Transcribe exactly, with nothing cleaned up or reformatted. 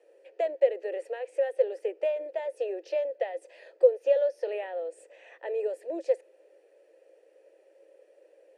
Temperaturas máximas en los setentas y ochentas, con cielos soleados. Amigos, muchas